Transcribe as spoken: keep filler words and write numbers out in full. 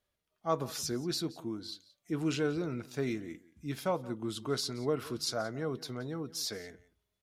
Aḍebsi wis ukuẓ, "Ibujaden n tayri", yeffeɣ-d deg useggas n walef u tesεemya u tmanya u tesεin.